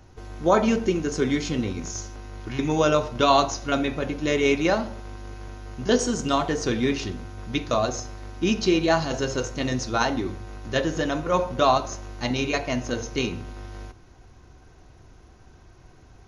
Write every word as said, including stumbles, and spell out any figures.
What do you think the solution is? Removal of dogs from a particular area? This is not a solution because each area has a sustenance value, that is the number of dogs an area can sustain.